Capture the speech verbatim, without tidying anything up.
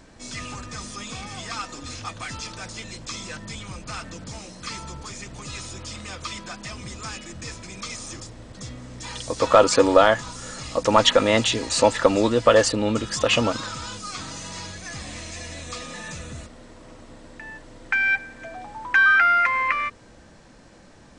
Que portão foi enviado. A partir daquele dia tenho andado com Cristo, pois reconheço que minha vida é um milagre desde o início. Ao tocar o celular, automaticamente o som fica mudo e aparece o número que está chamando.